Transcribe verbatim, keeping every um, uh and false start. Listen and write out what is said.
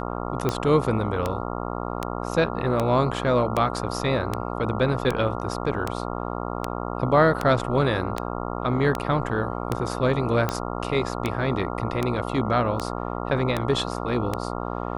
with a stove in the middle, set in a long shallow box of sand for the benefit of the spitters. A bar across one end, a mere counter with a sliding glass case behind it containing a few bottles having ambitious labels,